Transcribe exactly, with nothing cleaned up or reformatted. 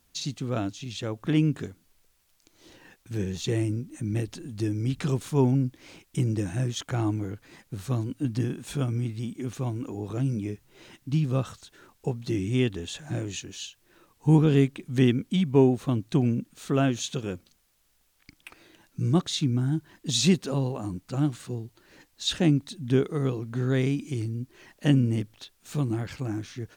situatie zou klinken. We zijn met de microfoon in de huiskamer van de familie van Oranje, die wacht op de heer des huizes. Hoor ik Wim Ibo van toen fluisteren. Maxima zit al aan tafel, schenkt de Earl Grey in en nipt van haar glaasje